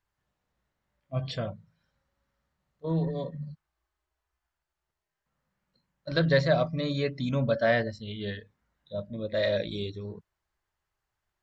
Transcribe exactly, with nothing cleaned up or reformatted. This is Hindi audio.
अच्छा। तो अ, मतलब जैसे आपने ये तीनों बताया, जैसे ये जो आपने बताया, ये जो